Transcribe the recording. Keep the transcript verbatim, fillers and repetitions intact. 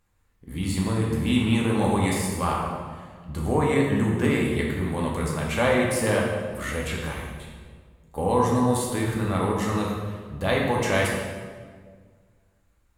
Візьми дві міри мого єства. Двоє людей, яким воно призначається, вже чекають. Кожному з тих ненароджених дай по часті